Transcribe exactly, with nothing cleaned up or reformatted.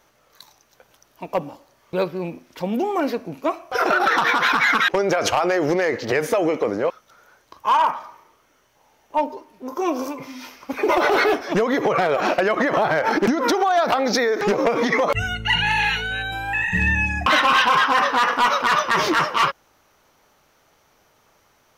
잠깐만, 내가 지금 전분만 씻을까? 혼자 좌뇌 우뇌 개싸우고 있거든요. 아! 아, 그, 그, 그. 여기 뭐야? 아, 여기 봐요. 유튜버야 당신. 여기 봐.